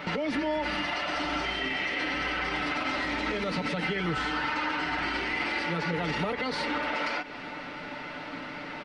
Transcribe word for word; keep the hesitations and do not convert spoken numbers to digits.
Κόσμο, ένας από τους αγγέλους μιας μεγάλης μάρκας.